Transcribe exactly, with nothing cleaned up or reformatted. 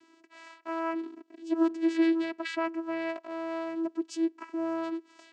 Его движения пошаговые на пути к